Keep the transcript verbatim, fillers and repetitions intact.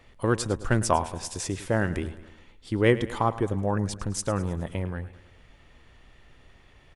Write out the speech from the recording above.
over to the Prince office to see Ferrenby. He waved a copy of the morning's Princetonian at Amory.